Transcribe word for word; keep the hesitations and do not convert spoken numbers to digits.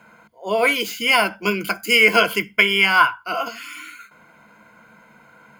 โอ๊ยเชี่ยมึงสักทีเหอะสิบปีอะ